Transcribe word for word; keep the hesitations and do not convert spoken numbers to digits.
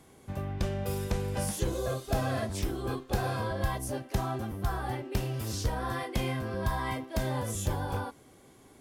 Super Trooper lights are gonna find me shining like the sun.